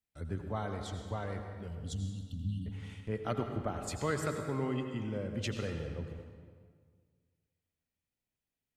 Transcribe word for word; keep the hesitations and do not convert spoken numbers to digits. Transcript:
del quale, sul quale bisogna eh, ad occuparsi. Poi è stato con noi il vice premier, okay?